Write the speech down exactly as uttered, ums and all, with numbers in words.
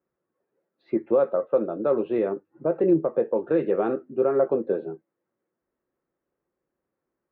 Situat al front d'Andalusia, va tenir un paper poc rellevant durant la contesa.